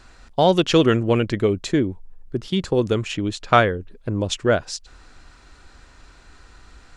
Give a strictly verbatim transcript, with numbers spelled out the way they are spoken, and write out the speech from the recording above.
All the children wanted to go too, but he told them she was tired and must rest.